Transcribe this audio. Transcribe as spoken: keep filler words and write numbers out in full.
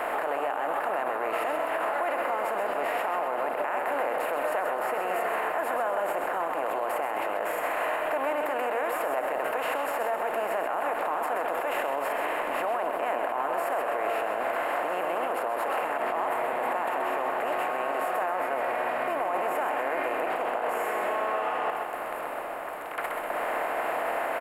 Kalayaan commemoration, where the consulate was showered with accolades from several cities as well as the County of Los Angeles. Community leaders, elected officials, celebrities, and other consulate officials joined in on the celebration. The evening was also capped off with a fashion show featuring the styles of Pinoy designer David Cubas.